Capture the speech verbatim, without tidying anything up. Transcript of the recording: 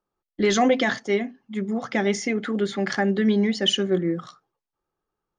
Les jambes écartées, Dubourg caressait autour de son crâne demi-nu sa chevelure.